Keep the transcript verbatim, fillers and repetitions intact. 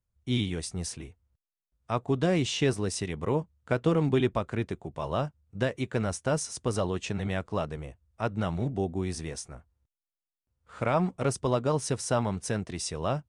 и ее снесли. А куда исчезло серебро, которым были покрыты купола, да иконостас с позолоченными окладами, одному Богу известно. Храм располагался в самом центре села,